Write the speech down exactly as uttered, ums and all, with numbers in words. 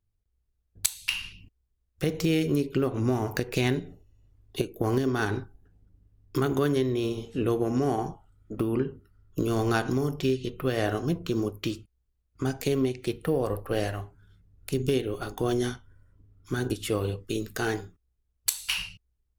Pe tye nyig lok mo keken I kwonge man ma gonye ni lobo mo dul nyo ngat mo tye ki twero me timo tic ma keme ki turo twero ki bedo agonya ma kicoyo piny kany.